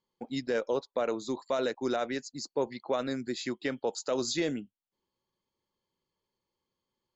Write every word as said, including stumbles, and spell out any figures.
idę, odparł zuchwale kulawiec i z powikłanym wysiłkiem powstał z ziemi.